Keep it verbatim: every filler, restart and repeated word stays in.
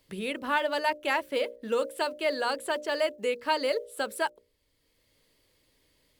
भीड़भाड़ वाला कैफे लोकसभकेँ लगसँ चलैत देखय लेल सबसँ